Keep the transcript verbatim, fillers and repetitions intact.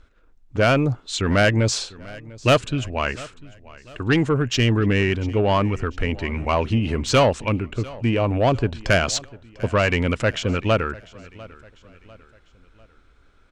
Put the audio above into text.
Then Sir Magnus left his wife to ring for her chambermaid and go on with her painting, while he himself undertook the unwanted task of writing an affectionate letter.